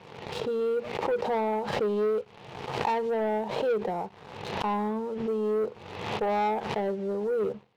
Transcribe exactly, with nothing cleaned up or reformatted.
He put his other head on the wall as well.